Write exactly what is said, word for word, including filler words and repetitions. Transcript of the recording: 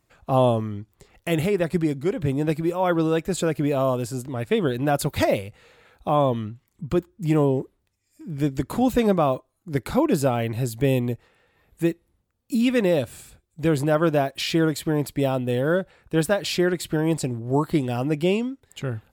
Um, and hey, that could be a good opinion. That could be, oh, I really like this, or that could be, oh, this is my favorite, and that's okay. Um, but you know, the the cool thing about the co-design has been that even if there's never that shared experience beyond there, there's that shared experience in working on the game. Sure.